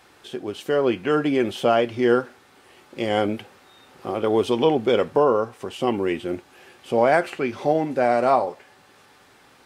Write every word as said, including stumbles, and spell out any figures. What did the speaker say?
It was fairly dirty inside here, and uh, there was a little bit of burr for some reason. So I actually honed that out